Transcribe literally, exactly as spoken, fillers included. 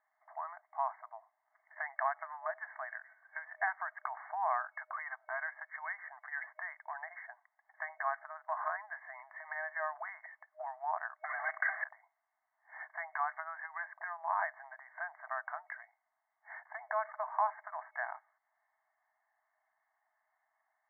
When it's possible. Thank God for the legislators, whose efforts go far to create a better situation for your state or nation. Thank God for those behind the scenes who manage our waste, or water, or electricity. Thank God for those who risk their lives in the defense of our country. Thank God for the hospital staff,